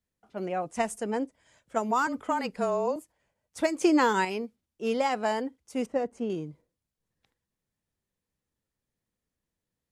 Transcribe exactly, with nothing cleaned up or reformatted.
from the Old Testament, from First Chronicles twenty-nine, eleven to thirteen.